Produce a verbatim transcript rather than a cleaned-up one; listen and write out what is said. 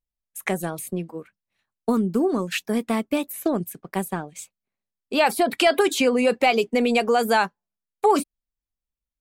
— сказал Снегур. Он думал, что это опять солнце показалось. «Я все-таки отучил ее пялить на меня глаза. Пусть